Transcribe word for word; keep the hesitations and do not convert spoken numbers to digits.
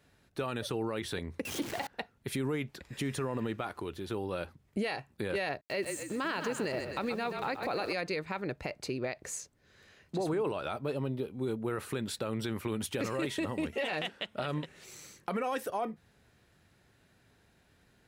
dinosaur racing. Yeah. If you read Deuteronomy backwards, it's all there. Yeah, yeah. yeah. It's, it's mad, isn't it? I mean, I, I quite like the idea of having a pet T-Rex. Well, we all like that, but I mean, we're, we're a Flintstones-influenced generation, aren't we? Yeah. Um, I mean, I th- I'm...